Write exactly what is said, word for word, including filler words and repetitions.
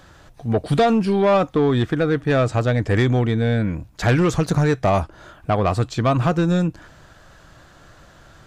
뭐 구단주와 또 이 필라델피아 사장인 데릴 모리는 잔류를 설득하겠다라고 나섰지만 하든은